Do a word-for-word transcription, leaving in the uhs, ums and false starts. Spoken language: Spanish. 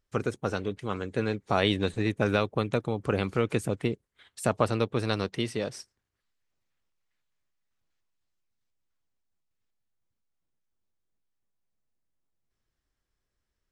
fuertes pasando últimamente en el país. No sé si te has dado cuenta, como por ejemplo lo que está, ti- está pasando pues en las noticias.